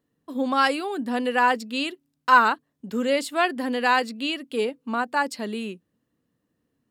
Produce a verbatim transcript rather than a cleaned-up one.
हुमायूँ धनराजगीर आ धुरेश्वर धनराजगीर के माता छलीह।